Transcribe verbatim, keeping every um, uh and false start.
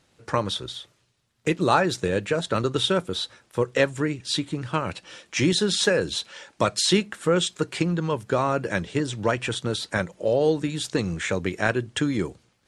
promises. It lies there just under the surface for every seeking heart. Jesus says, "But seek first the kingdom of God and his righteousness, and all these things shall be added to you."